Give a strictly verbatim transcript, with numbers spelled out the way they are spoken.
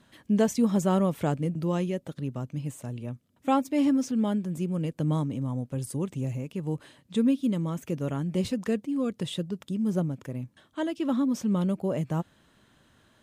दसियों हजारों अफराद ने दुआया तकरीबात में हिस्सा लिया। फ्रांस में अहम मुसलमान तंजीमों ने तमाम इमामों पर जोर दिया है कि वो जुमे की नमाज के दौरान दहशतगर्दी और तशद्दुद की मजम्मत करें। हालांकि वहाँ मुसलमानों को एहदाफ